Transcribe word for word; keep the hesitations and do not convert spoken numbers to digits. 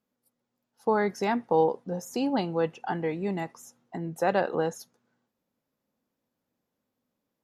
For example, the C language under Unix and Zeta Lisp.